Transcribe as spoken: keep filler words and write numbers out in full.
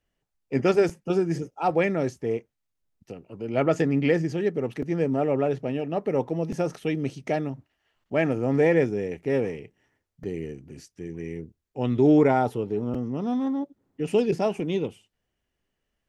Entonces, entonces dices, ah, bueno, este, le hablas en inglés y dices, oye, pero pues, ¿qué tiene de malo hablar español? No, pero ¿cómo dices que soy mexicano? Bueno, ¿de dónde eres? ¿De qué? De, de, de, este, de Honduras o de... No, no, no, no. Yo soy de Estados Unidos.